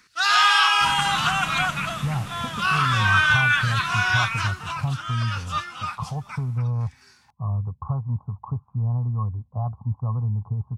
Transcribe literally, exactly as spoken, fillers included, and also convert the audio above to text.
Yeah, typically in our podcast we talk about the country, the, the culture there, uh, the presence of Christianity or the absence of it in the case of